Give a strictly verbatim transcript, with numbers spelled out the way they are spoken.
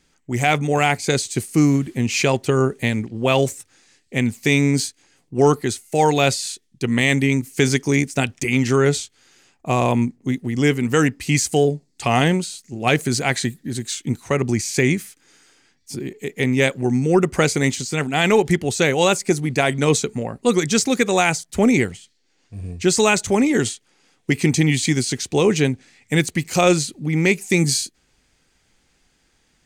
We have more access to food and shelter and wealth and things. Work is far less demanding physically. It's not dangerous. Um, we, we live in very peaceful times. Life is actually is incredibly safe. And yet we're more depressed and anxious than ever. Now, I know what people say. Well, that's because we diagnose it more. Look, just look at the last twenty years. Mm-hmm. Just the last twenty years, we continue to see this explosion. And it's because we make things